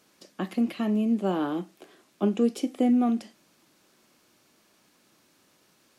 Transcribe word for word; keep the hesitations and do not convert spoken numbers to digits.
ac yn canu'n dda, ond dwyt ti ddim ond